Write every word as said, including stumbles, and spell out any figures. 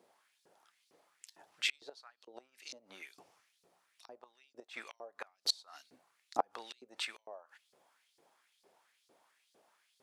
Jesus, I believe in you. I believe that you are God's Son. I believe that you are